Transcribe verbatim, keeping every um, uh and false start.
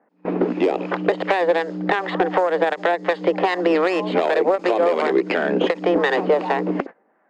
Yeah. Mister President, Congressman Ford is out of breakfast. He can be reached, no, but it will be over in fifteen minutes. Yes, sir.